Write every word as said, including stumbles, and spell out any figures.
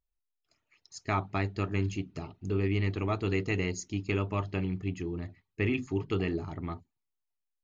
Scappa e torna in città, dove viene trovato dai tedeschi che lo portano in prigione per il furto dell'arma.